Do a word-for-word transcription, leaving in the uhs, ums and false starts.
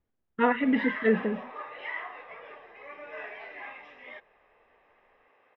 ما بحبش الفلفل.